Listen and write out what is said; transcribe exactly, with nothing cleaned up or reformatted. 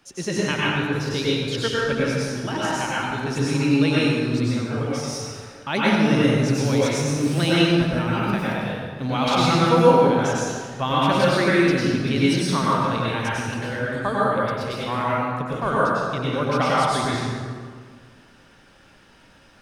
isn't happy with the state of the script, but is less happy with his leading lady losing her voice. I can live in his voice, inflamed but not affected, and while she's on vocal rest, Bombshell's radio team begins to contemplate asking Karen Cartwright to take on the part in the workshop screening.